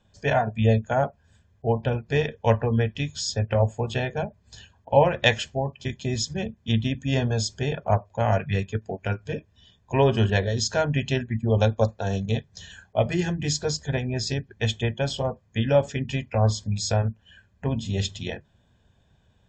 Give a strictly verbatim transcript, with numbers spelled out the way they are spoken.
इस पे आरबीआई का पोर्टल पे ऑटोमेटिक सेट ऑफ हो जाएगा और एक्सपोर्ट के केस में ईडीपीएमएस पे आपका आरबीआई के पोर्टल पे क्लोज हो जाएगा। इसका हम डिटेल वीडियो अलग बताएंगे। अभी हम डिस्कस करेंगे सिर्फ status of bill of entry transmission to GSTN.